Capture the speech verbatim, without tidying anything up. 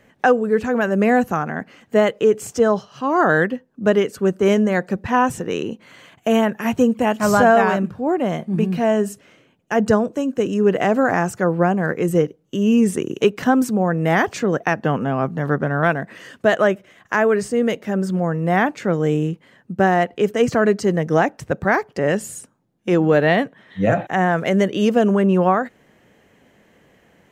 oh, we were talking about the marathoner, that it's still hard, but it's within their capacity. And I think that's I so that. important mm-hmm. because I don't think that you would ever ask a runner, is it easy? It comes more naturally. I don't know. I've never been a runner. But like, I would assume it comes more naturally. But if they started to neglect the practice, it wouldn't. Yeah. Um, and then even when you are